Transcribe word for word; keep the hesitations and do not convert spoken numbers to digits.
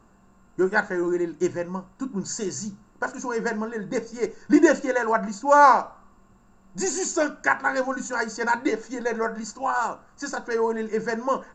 Yo vient faire l'événement, tout le monde saisit. Parce que son événement, il défiait, il défiait les lois de l'histoire. dix-huit cent quatre, la révolution haïtienne a défié les lois de l'histoire. C'est ça que fait l'événement.